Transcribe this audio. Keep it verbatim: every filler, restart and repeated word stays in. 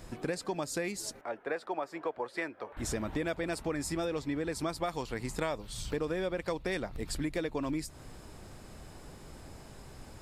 tres coma seis al tres coma cinco por ciento y se mantiene apenas por encima de los niveles más bajos registrados. Pero debe haber cautela, explica el economista.